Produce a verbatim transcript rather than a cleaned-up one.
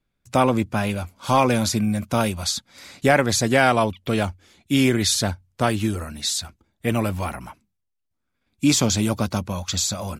Talvipäivä, haaleansininen taivas, järvessä jäälauttoja, Iirissä tai Huronissa. En ole varma. Iso se joka tapauksessa on.